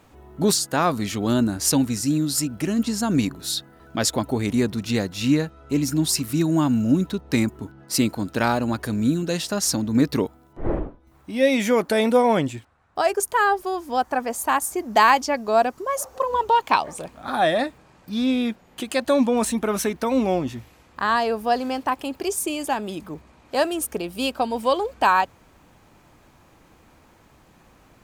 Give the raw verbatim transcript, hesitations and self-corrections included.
Gustavo e Joana são vizinhos e grandes amigos, mas com a correria do dia a dia, eles não se viam há muito tempo. Se encontraram a caminho da estação do metrô. E aí, Jô, tá indo aonde? Oi, Gustavo, vou atravessar a cidade agora, mas por uma boa causa. Ah, é? E o que, que é tão bom assim pra você ir tão longe? Ah, eu vou alimentar quem precisa, amigo. Eu me inscrevi como voluntário.